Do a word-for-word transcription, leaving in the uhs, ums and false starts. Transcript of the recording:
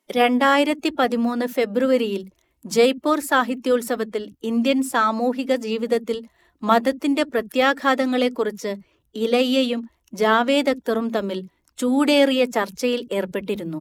രണ്ടായിരത്തിപതിമൂന്ന് ഫെബ്രുവരിയിൽ ജയ്പൂർ സാഹിത്യോത്സവത്തിൽ ഇന്ത്യൻ സാമൂഹിക ജീവിതത്തിൽ മതത്തിന്റെ പ്രത്യാഘാതങ്ങളെക്കുറിച്ച് ഇലയ്യയും ജാവേദ് അക്തറും തമ്മിൽ ചൂടേറിയ ചർച്ചയിൽ ഏർപ്പെട്ടിരുന്നു.